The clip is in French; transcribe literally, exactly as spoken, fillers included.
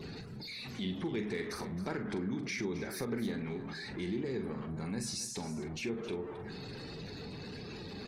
Il pourrait être Bartoluccio da Fabriano et l'élève d'un assistant de Giotto.